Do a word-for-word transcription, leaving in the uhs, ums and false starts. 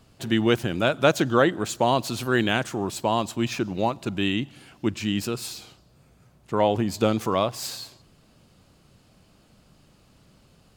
to be with him. That, that's a great response. It's a very natural response. We should want to be with Jesus for all he's done for us.